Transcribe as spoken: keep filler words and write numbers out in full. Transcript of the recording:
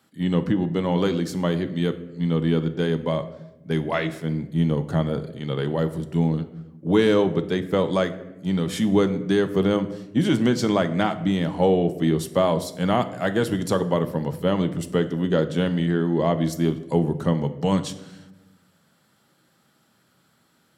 you know, people have been on lately. Somebody hit me up, you know, the other day about their wife and, you know, kind of, you know, their wife was doing well, but they felt like, you know, she wasn't there for them. You just mentioned like not being whole for your spouse. And I, I guess we could talk about it from a family perspective. We got Jeremy here who obviously has overcome a bunch